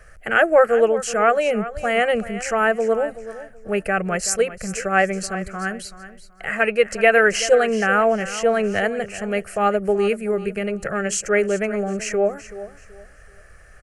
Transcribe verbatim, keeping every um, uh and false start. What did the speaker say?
And I work a little, Charlie, and plan and contrive a little. Wake out of my sleep contriving sometimes. How to get together a shilling now and a shilling then that shall make father believe you are beginning to earn a stray living along shore.